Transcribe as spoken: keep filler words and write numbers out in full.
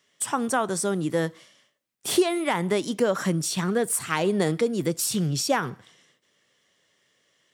创造的时候，你的天然的一个很强的才能跟你的倾向，